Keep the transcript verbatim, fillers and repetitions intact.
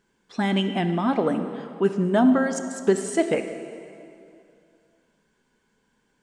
Planning and modeling with numbers specific